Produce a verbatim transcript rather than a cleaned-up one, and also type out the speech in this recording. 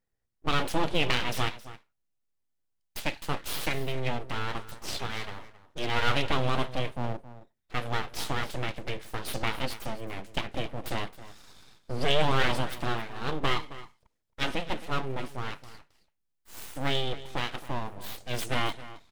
What I'm talking about is like TikTok sending your data to China. You know, I think a lot of people have like tried to make a big fuss about this to, you know, get people to realise what's going on, but I think the problem with like free platforms is that